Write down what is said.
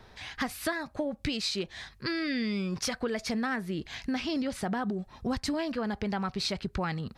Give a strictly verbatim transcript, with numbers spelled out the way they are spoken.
hasa kwa upishi. Mmm, chakula cha nazi. Na hii ndio sababu watu wengi wanapenda mapishi ya kipwani.